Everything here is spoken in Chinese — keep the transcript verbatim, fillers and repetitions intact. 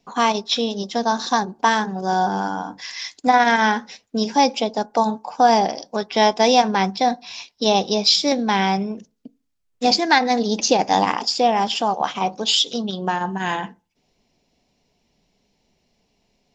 夸一句你做的很棒了，那你会觉得崩溃，我觉得也蛮正，也也是蛮也是蛮能理解的啦。虽然说我还不是一名妈妈。